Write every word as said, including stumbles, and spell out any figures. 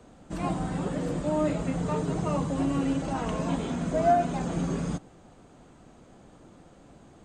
ごい、せっかくさ、こんなにさ、